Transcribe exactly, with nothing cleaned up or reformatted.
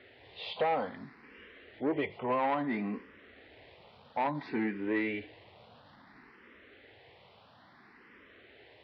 stone, we'll be grinding onto the